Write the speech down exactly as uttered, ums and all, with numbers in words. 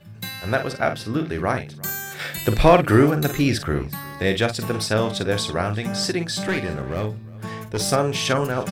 And that was absolutely right. The pod grew and the peas grew. They adjusted themselves to their surroundings, sitting straight in a row. The sun shone out